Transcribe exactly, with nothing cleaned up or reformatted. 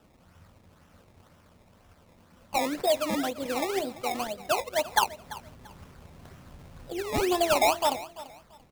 എനിക്ക് അതിനെ മുഴുവൻ നീക്കാനായിട്ട് വെക്കാം. ഇനി നമ്മളിവിടെ കുറച്ച്